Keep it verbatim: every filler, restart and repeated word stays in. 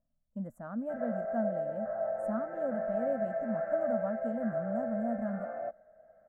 இந்த சாமியார்கள் இருக்காங்களே, சாமியோட பெயரை வைத்து மக்களோட வாழ்க்கையில நல்லா விளையாடுறாங்க.